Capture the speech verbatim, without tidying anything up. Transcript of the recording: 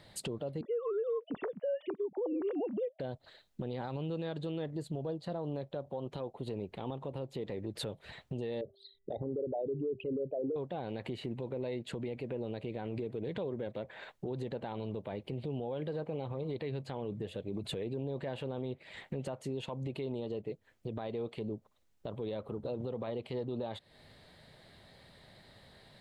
ওটা থেকে একটা মানে আনন্দ নেওয়ার জন্য অ্যাটলিস্ট মোবাইল ছাড়া অন্য একটা পন্থাও খুঁজে নিক। আমার কথা হচ্ছে এটাই, বুঝছো? যে এখন ধরো বাইরে গিয়ে খেলে পাইলো ওটা, নাকি শিল্পকলায় ছবি এঁকে পেলো, নাকি গান গেয়ে পেলো, এটা ওর ব্যাপার, ও যেটাতে আনন্দ পায়, কিন্তু মোবাইলটা যাতে না হয়, এটাই হচ্ছে আমার উদ্দেশ্য আর কি, বুঝছো? এই জন্য ওকে আসলে আমি চাচ্ছি যে সব দিকেই নিয়ে যাইতে, যে বাইরেও খেলুক, তারপর ইয়া করুক। আর ধরো বাইরে খেলে দুলে